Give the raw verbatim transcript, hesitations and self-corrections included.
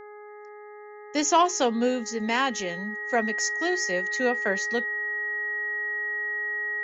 This also moves Imagine from exclusive to a first look.